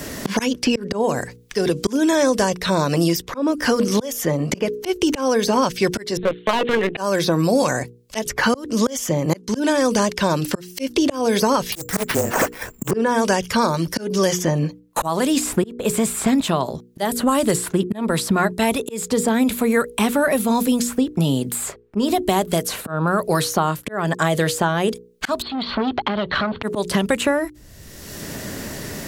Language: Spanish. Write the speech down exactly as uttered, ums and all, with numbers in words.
right to your door. Go to Blue Nile dot com and use promo code LISTEN to get fifty dollars off your purchase of five hundred dollars or more. That's code LISTEN at Blue Nile dot com for fifty dollars off your purchase. Blue Nile dot com, code LISTEN. Quality sleep is essential. That's why the Sleep Number Smart Bed is designed for your ever-evolving sleep needs. Need a bed that's firmer or softer on either side? Helps you sleep at a comfortable temperature?